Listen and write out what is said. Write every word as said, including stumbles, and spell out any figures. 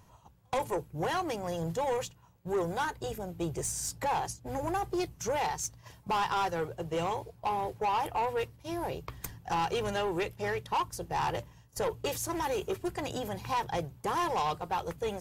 overwhelmingly endorsed, will not even be discussed, and will not be addressed by either Bill uh, White or Rick Perry, uh, even though Rick Perry talks about it. So if somebody, if we're going to even have a dialogue about the things